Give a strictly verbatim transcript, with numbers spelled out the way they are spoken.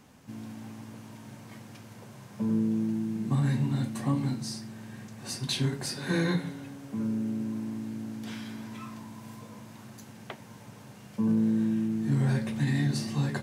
Mine, I promise, is the jerk's hair. Your acne is like